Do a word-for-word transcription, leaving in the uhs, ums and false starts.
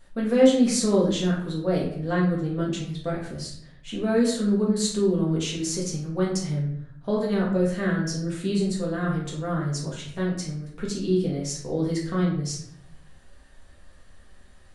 When Virginie saw that Jacques was awake and languidly munching his breakfast, she rose from the wooden stool on which she was sitting and went to him, holding out both hands and refusing to allow him to rise, while she thanked him with pretty eagerness for all his kindness.